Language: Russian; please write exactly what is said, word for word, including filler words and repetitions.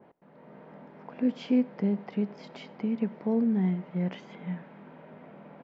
включи т тридцать четыре полная версия